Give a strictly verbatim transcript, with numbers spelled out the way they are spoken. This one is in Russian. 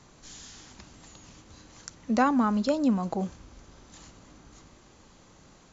да мам я не могу